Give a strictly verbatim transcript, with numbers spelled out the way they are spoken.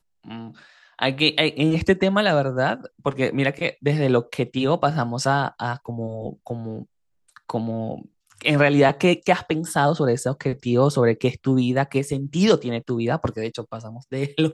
Mm, hay que, hay- en este tema, la verdad, porque mira que desde el objetivo pasamos a, a como, como, como, en realidad, ¿qué, qué has pensado sobre ese objetivo, sobre qué es tu vida, qué sentido tiene tu vida? Porque de hecho pasamos de